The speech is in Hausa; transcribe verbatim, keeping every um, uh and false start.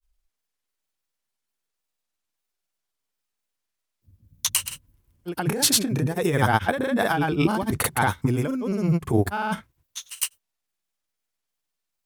Algashin da da'ira haɗe da al'adika mai launin toka.